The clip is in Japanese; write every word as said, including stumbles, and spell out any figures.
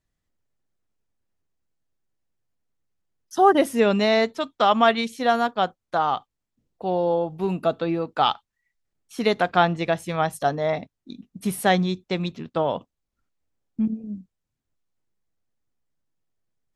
そうですよね。ちょっとあまり知らなかった、こう、文化というか、知れた感じがしましたね。い実際に行ってみると。うん